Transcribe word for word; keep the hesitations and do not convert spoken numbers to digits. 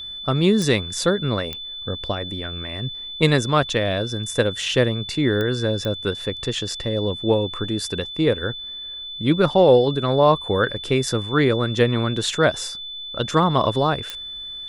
"Amusing, certainly," replied the young man, inasmuch as, instead of shedding tears as at the fictitious tale of woe produced at a theatre, you behold in a law court a case of real and genuine distress, a drama of life.